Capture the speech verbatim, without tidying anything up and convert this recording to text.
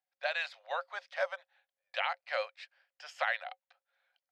That is work with kevin dot coach to sign up.